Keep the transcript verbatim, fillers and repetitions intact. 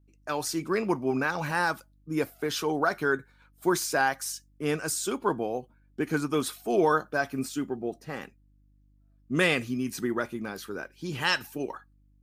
L C Greenwood will now have the official record for sacks in a Super Bowl because of those four back in Super Bowl ten. Man, he needs to be recognized for that. He had four.